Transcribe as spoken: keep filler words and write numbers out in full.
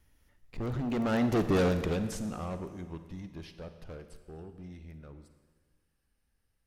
Kirchengemeinde, deren Grenzen aber über die des Stadtteils Borby hinaus